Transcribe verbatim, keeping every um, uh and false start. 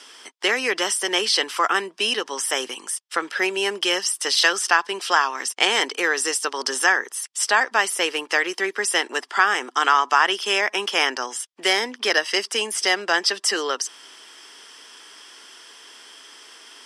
They're your destination for unbeatable savings, from premium gifts to show-stopping flowers and irresistible desserts. Start by saving thirty-three percent with Prime on all body care and candles. Then get a fifteen-stem bunch of tulips